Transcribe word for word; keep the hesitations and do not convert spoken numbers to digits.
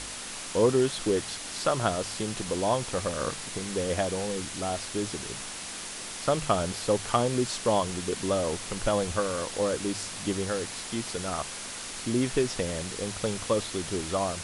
odors which somehow seemed to belong to her whom they had only last visited. Sometimes so kindly strong did it blow, compelling her, or at least giving her excuse enough, to leave his hand and cling closely to his arm.